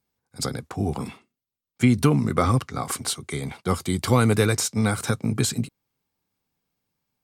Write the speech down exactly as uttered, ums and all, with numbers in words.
an seine Poren. Wie dumm, überhaupt laufen zu gehen, doch die Träume der letzten Nacht hatten bis in die